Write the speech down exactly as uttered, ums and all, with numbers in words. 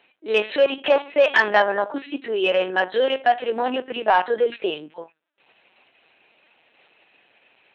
Le sue ricchezze andavano a costituire il maggiore patrimonio privato del tempo.